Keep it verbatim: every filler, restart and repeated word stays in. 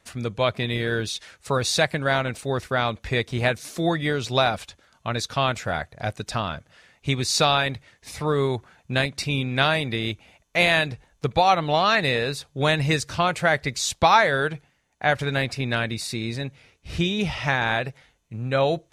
from the Buccaneers for a second-round and fourth-round pick. He had four years left on his contract at the time. He was signed through nineteen ninety, and the bottom line is when his contract expired after the nineteen ninety season, he had no